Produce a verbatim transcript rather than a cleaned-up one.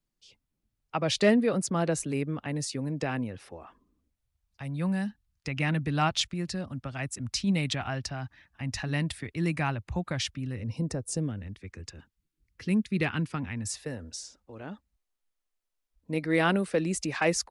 Aber stellen wir uns mal das Leben eines jungen Daniel vor. Ein Junge, der gerne Billard spielte und bereits im Teenageralter ein Talent für illegale Pokerspiele in Hinterzimmern entwickelte. Klingt wie der Anfang eines Films, oder? Negreanu verließ die Highschool